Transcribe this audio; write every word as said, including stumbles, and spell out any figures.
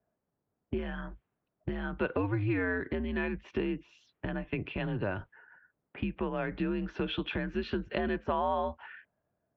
Yeah, yeah. But over here in the United States, and I think Canada, people are doing social transitions, and it's all